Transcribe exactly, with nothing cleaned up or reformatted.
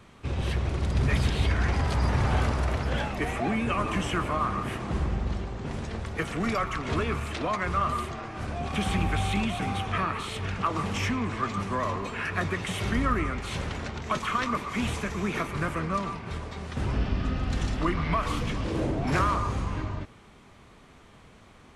necessary. If we are to survive, if we are to live long enough to see the seasons pass, our children grow, and experience a time of peace that we have never known, we must now